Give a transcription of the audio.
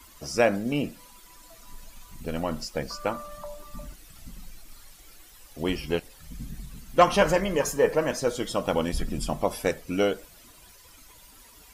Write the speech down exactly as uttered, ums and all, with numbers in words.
amis. Donnez-moi un petit instant. Oui, je l'ai. Donc, chers amis, merci d'être là. Merci à ceux qui sont abonnés, ceux qui ne sont pas, faites-le.